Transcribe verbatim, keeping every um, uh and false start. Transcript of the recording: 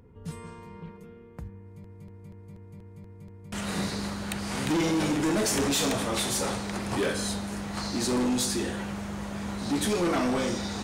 The, the next edition of Asusa, yes, is almost here. Between when and when